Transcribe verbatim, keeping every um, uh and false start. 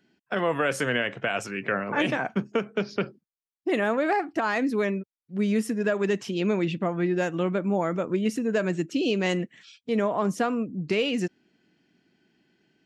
I'm overestimating my capacity currently. I know. You know, we have times when we used to do that with a team, and we should probably do that a little bit more, but we used to do them as a team. And, you know, on some days,